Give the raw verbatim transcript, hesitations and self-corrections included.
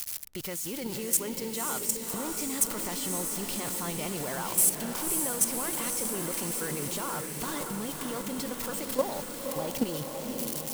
Because you didn't use LinkedIn Jobs. LinkedIn has professionals you can't find anywhere else, including those who aren't actively looking for a new job, but might be open to the perfect role, like me.